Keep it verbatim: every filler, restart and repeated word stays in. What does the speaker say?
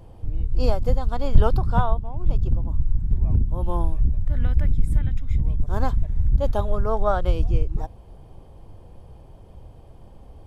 Iya, teta ngani loto ka mau ne ki bomo. Omo. Te loto ki sala chuk shudi. Ana, te tang o logo ne ye.